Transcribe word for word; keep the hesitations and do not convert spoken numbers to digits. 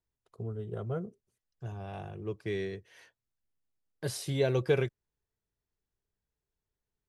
¿cómo le llaman? A lo que, sí, a lo que